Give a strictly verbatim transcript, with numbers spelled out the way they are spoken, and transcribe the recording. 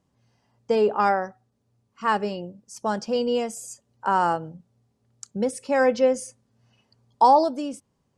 They are having spontaneous um, miscarriages. All of these